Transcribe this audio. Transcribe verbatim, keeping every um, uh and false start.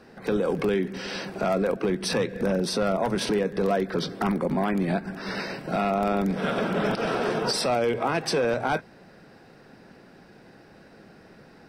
A little blue, uh, little blue tick. There's uh, obviously a delay because I haven't got mine yet. Um, so I had to. I had